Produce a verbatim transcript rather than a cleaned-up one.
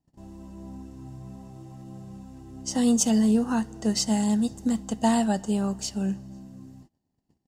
Sain selle juhatuse mitmete päevade jooksul.